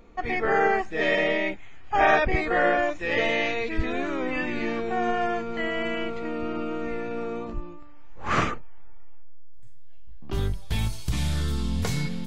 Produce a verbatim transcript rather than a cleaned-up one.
Happy birthday, happy birthday to you, birthday to you.